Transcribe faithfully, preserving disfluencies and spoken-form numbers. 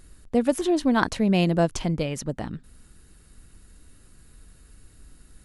Their visitors were not to remain above ten days with them.